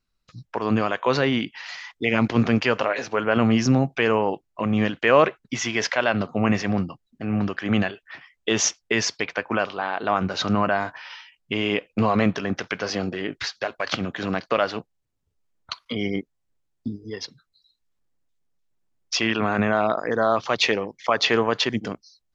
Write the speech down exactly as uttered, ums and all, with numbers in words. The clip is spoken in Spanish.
por dónde va la cosa y llega a un punto en que otra vez vuelve a lo mismo, pero a un nivel peor y sigue escalando como en ese mundo, en el mundo criminal. Es espectacular la, la banda sonora, eh, nuevamente la interpretación de, pues, de Al Pacino, que es un actorazo, eh, y eso. Sí, el man era, era fachero, fachero, facherito.